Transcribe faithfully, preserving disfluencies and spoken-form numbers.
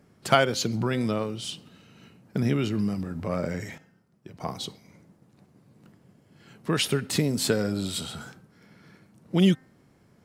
Titus and bring those. And he was remembered by the apostle. Verse thirteen says, when you